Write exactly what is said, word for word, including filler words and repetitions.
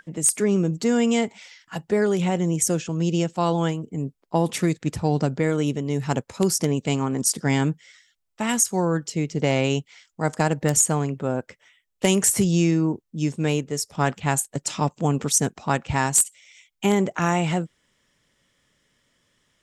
this dream of doing it. I barely had any social media following, and all truth be told, I barely even knew how to post anything on Instagram. Fast forward to today, where I've got a best-selling book. Thanks to you, you've made this podcast a top one percent podcast. And I have